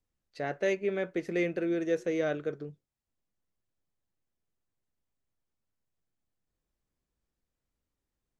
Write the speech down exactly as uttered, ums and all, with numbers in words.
चाहता है कि मैं पिछले इंटरव्यू जैसा ही हाल कर दूं।